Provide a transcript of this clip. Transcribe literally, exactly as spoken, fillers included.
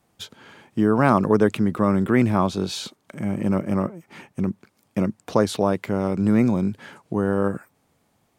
year-round, or they can be grown in greenhouses uh, in a in a in a in a place like uh, New England, where